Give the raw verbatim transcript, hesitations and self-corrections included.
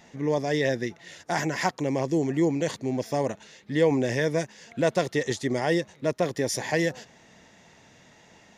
بالوضعية هذه احنا حقنا مهضوم. اليوم نختموا من الثورة ليومنا هذا، لا تغطية اجتماعية لا تغطية صحية.